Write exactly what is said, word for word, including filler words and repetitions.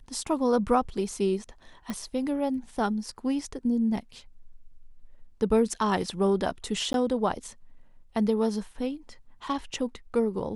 The struggle abruptly ceased as finger and thumb squeezed the neck. The bird's eyes rolled up to show the whites, and there was a faint, half-choked gurgle